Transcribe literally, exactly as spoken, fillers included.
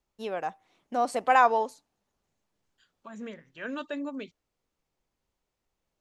Y verdad. No sé para vos. Pues mira, yo no tengo mi